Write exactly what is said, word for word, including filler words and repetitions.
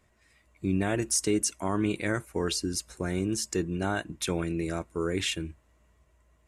United States Army Air Force's planes did not join the operation.